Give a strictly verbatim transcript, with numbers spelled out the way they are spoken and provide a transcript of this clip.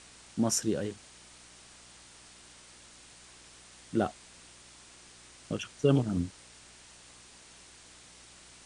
مصري أيوة. لا. هو شخصية مهمة.